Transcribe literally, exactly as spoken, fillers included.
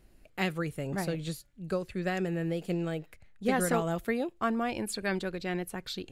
everything. Right. So you just go through them and then they can like figure yeah, so it all out for you. On my Instagram, Yoga Jen, it's actually